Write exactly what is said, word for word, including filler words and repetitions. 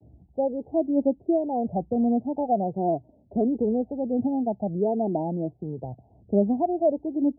갑자기 차 뒤에서 튀어나온 저 때문에 사고가 나서 괜히 돈을 쓰게 된 상황 같아 미안한 마음이었습니다. 그래서 하루살이 끄기는